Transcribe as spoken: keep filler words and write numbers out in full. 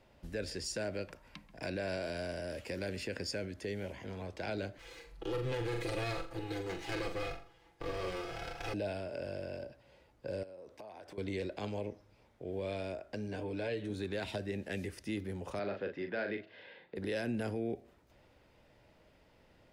الدرس السابق على كلام الشيخ الإسلام ابن تيمية رحمه الله تعالى، لما ذكر أن من حلف على طاعة ولي الأمر وأنه لا يجوز لأحد أن يفتيه بمخالفة ذلك، لأنه